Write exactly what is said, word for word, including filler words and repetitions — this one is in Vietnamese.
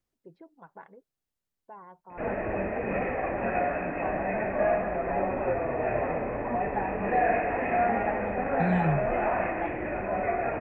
phía trước mặt bạn ấy, và có